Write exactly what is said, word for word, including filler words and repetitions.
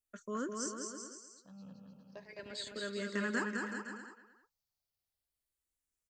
فولس عشان ده حاجة مشهورة بيها كندا.